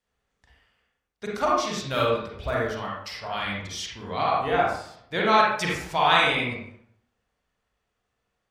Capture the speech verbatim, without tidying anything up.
The coaches know that the players aren't trying to screw up. Yes. They're not defying